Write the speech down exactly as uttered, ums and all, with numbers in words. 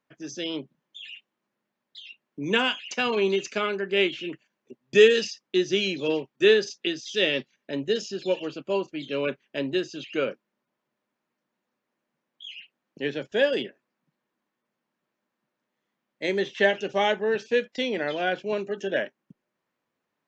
practicing, not telling its congregation, this is evil, this is sin, and this is what we're supposed to be doing, and this is good. There's a failure. Amos chapter five, verse fifteen, our last one for today.